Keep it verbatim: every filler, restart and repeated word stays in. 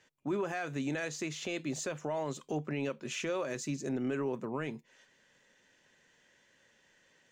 We will have the United States Champion Seth Rollins opening up the show as he's in the middle of the ring.